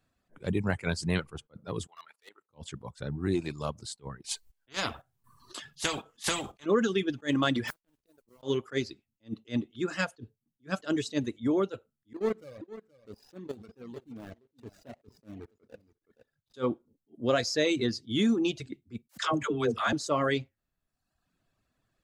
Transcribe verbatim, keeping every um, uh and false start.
I didn't recognize the name at first, but that was one of my favorite culture books. I really love the stories. Yeah. So, so in order to lead with the brain and mind, you have to understand that we're all a little crazy, and and you have to you have to understand that you're the you're the, you're the symbol that they're looking at to set the standard for them. So, what I say is, you need to be comfortable with, I'm sorry.